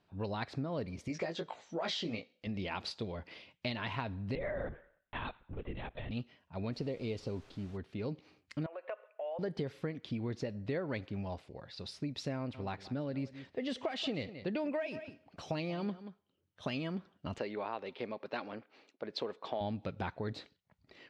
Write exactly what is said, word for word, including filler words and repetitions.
Relax Melodies. These guys are crushing it in the App Store. And I have their app with it, App Annie. I went to their A S O keyword field and I looked up all the different keywords that they're ranking well for. So sleep sounds, relax, relax melodies. melodies. They're just crushing it. it. They're doing great. great. Clam. Clam. And I'll tell you how they came up with that one. But it's sort of calm, but backwards.